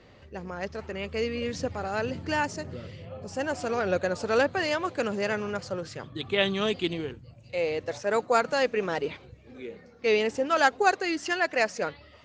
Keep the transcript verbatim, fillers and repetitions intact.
Las maestras tenían que dividirse para darles clases. Entonces nosotros, lo que nosotros les pedíamos que nos dieran una solución. ¿De qué año y qué nivel? Eh, tercero o cuarto de primaria. Bien. Que viene siendo la cuarta división, la creación.